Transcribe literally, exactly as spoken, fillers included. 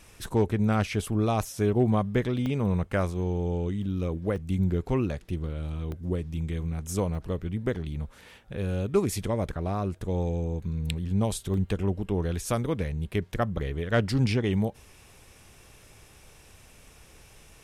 che nasce sull'asse Roma-Berlino, non a caso il Wedding Collective. uh, Wedding è una zona proprio di Berlino, eh, dove si trova tra l'altro mh, il nostro interlocutore Alessandro Denni, che tra breve raggiungeremo.